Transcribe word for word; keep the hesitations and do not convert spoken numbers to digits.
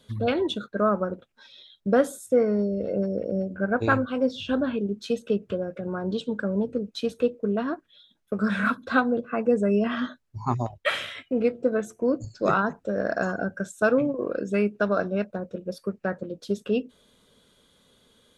يعني مش اختراع برضه. بس آه، آه، آه، جربت اعمل حاجه شبه التشيز كيك كده، كان ما عنديش مكونات التشيز كيك كلها، فجربت اعمل حاجه زيها. جبت بسكوت وقعدت آه، اكسره زي الطبقه اللي هي بتاعت البسكوت بتاعت التشيز كيك.